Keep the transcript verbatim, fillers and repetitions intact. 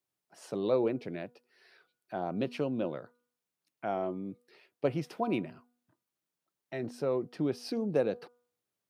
slow internet, uh, Mitchell Miller. Um, but he's twenty now. And so to assume that a